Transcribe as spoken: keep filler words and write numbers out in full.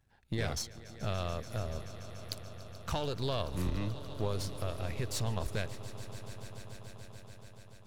Yes. Uh, uh, Call It Love mm-hmm. was a, a hit song off that